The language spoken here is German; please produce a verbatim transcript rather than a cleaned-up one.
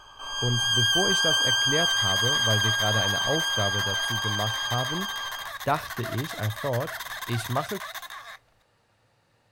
Und bevor ich das erklärt habe, weil wir gerade eine Aufgabe dazu gemacht haben, dachte ich, I thought, ich mache